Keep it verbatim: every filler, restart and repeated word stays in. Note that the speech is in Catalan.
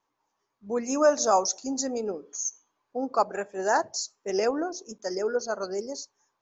Bulliu els ous quinze minuts; un cop refredats, peleu-los i talleu-los a rodelles